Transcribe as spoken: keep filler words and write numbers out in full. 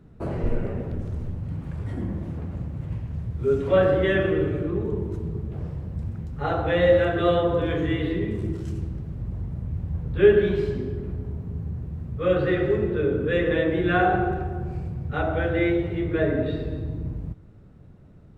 Le troisième jour, après la mort de Jésus, deux disciples faisaient route vers un village appelé Emmaüs.